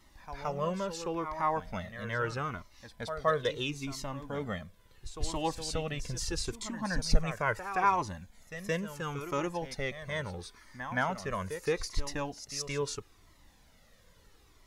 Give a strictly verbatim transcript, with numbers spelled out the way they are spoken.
Paloma Solar Power Plant in Arizona as part of the A Z Sun program. The solar facility consists of two hundred seventy-five thousand thin-film photovoltaic panels mounted on fixed-tilt steel support.